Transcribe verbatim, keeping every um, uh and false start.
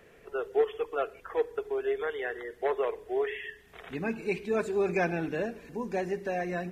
Bo'shliqlar ko'p deb o'ylayman, ya'ni bozor bo'sh. Demak, ehtiyoj o'rganildi. Bu gazeta yangi